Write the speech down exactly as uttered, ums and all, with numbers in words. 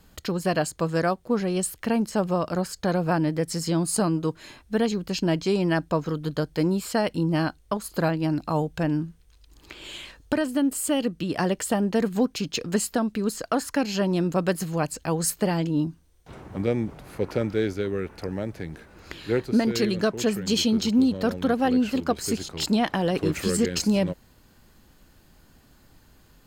Odczuł zaraz po wyroku, że jest krańcowo rozczarowany decyzją sądu. Wyraził też nadzieję na powrót do tenisa i na Australian Open. Prezydent Serbii Aleksander Vučić wystąpił z oskarżeniem wobec władz Australii. Męczyli go przez dziesięć dni, torturowali nie tylko psychicznie, ale i fizycznie.